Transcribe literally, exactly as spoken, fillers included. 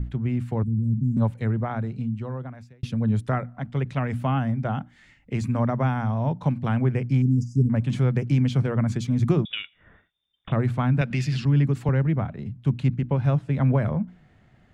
to be for the well-being of everybody in your organization. When you start actually clarifying that it's not about complying with the image, making sure that the image of the organization is good. Clarifying that this is really good for everybody to keep people healthy and well.